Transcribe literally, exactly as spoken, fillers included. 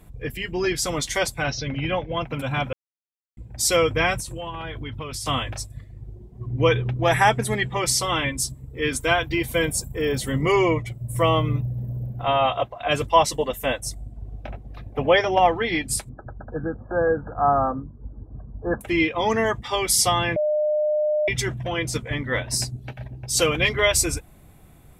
if you believe someone's trespassing, you don't want them to have that. So that's why we post signs. What what happens when you post signs is that defense is removed from uh, a, as a possible defense. The way the law reads is it says um, if the owner posts signs major points of ingress. So an ingress is